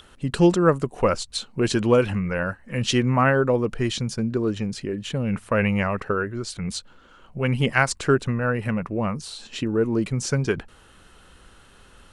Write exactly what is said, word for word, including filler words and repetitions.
He told her of the quest which had led him there, and she admired all the patience and diligence he had shown in finding out her existence. When he asked her to marry him at once, she readily consented.